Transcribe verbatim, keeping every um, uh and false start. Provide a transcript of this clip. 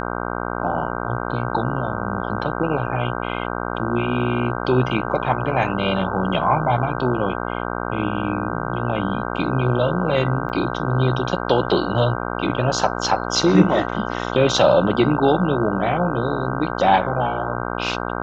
Ờ, ok, cũng là một hình thức rất là hay. Tôi tôi thì có thăm cái làng nghề này hồi nhỏ ba má tôi rồi, thì nhưng mà kiểu như lớn lên kiểu như tôi thích tô tượng hơn, kiểu cho nó sạch sạch xíu mà, chơi sợ mà dính gốm nữa, quần áo nữa, không biết chà có ra không.